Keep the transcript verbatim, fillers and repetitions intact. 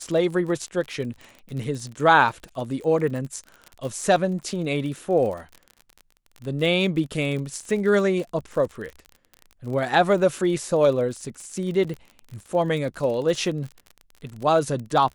slavery restriction in his draft of the Ordinance of seventeen eighty-four. The name became singularly appropriate, and wherever the Free Soilers succeeded in forming a coalition, it was adopted